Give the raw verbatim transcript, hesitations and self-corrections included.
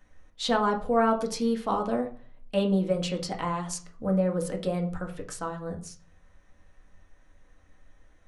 "Shall I pour out the tea, Father?" Amy ventured to ask when there was again perfect silence.